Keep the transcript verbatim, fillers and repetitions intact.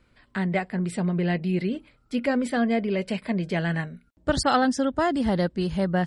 Anda akan bisa membela diri jika misalnya dilecehkan di jalanan. Persoalan serupa dihadapi Heba